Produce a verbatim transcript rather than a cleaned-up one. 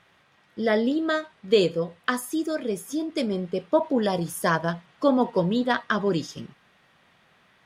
La lima dedo ha sido recientemente popularizada como comida aborigen.